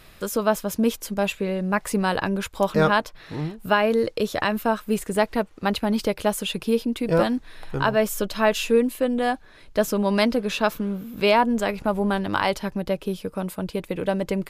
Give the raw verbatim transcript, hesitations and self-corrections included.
Das ist sowas, was mich zum Beispiel maximal angesprochen ja. hat, mhm. weil ich einfach, wie ich es gesagt habe, manchmal nicht der klassische Kirchentyp ja, bin, genau. aber ich es total schön finde, dass so Momente geschaffen werden, sage ich mal, wo man im Alltag mit der Kirche konfrontiert wird oder mit dem